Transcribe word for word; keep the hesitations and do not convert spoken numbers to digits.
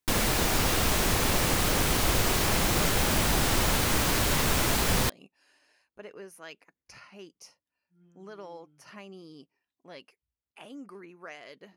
But it was like a tight, mm. little, tiny, like, angry red.